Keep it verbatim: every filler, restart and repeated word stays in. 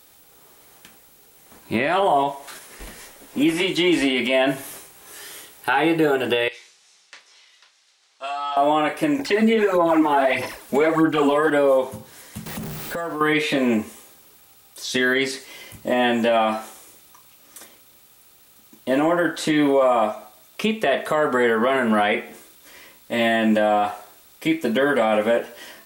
Yeah, hello. Easy Jeezy again. How you doing today? Uh, I want to continue on my Weber Delorto carburation series, and uh, in order to uh, keep that carburetor running right and uh, keep the dirt out of it,